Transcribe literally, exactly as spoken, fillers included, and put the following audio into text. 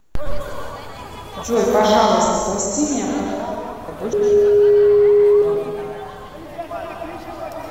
Джой, пожалуйста, прости меня.